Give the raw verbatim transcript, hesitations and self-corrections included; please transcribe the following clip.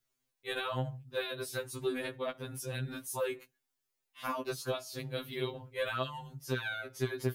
you know, that ostensibly they had weapons, and it's like, how disgusting of you, you know, to, to, to